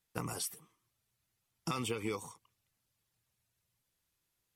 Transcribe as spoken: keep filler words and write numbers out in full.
demezdim. Ancak yok.